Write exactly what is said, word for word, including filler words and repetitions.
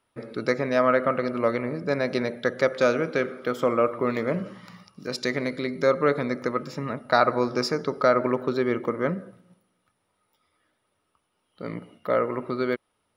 তো দেখেন আমার অ্যাকাউন্টটা কিন্তু লগ ইন হয়েছে। দেন এখানে একটা ক্যাপচা আসবে, তো এটা সলভ আউট করে নেবেন। জাস্ট এখানে ক্লিক দেওয়ার পর এখানে দেখতে পাচ্ছেন কার বলতেছে, তো কারগুলো খুঁজে বের করবেন। তো কারগুলো খুঁজে বের